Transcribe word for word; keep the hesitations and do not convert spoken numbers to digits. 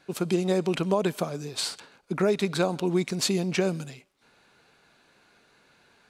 for being able to modify this. A great example we can see in Germany.